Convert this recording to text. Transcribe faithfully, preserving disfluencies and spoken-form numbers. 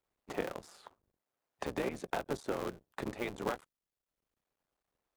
details. Today's episode contains references